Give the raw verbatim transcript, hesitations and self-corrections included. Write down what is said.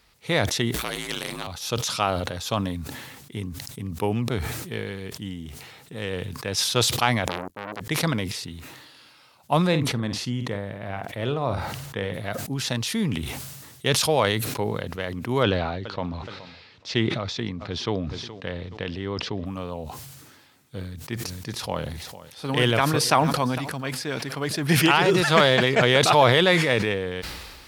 hertil og ikke længere, så træder der sådan en, en, en bombe øh, i, øh, der så sprænger det. Det kan man ikke sige. Omvendt kan man sige, at der er aldre, der er usandsynlige. Jeg tror ikke på, at hverken du eller jeg kommer til at se en person, der, der lever to hundrede år. Det, det tror jeg ikke. Så nogle eller gamle soundkonger, de kommer ikke til at, det kommer ikke til at blive virkelig. Nej, det tror jeg ikke. Og jeg tror heller ikke, at,